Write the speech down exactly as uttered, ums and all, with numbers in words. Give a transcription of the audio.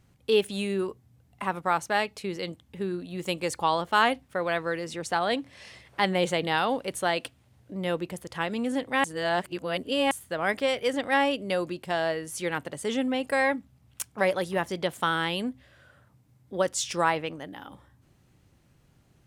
if you have a prospect who's in, who you think is qualified for whatever it is you're selling, and they say no, it's like, no, because the timing isn't right. The, yes, the market isn't right. No, because you're not the decision maker, right? Like you have to define what's driving the no.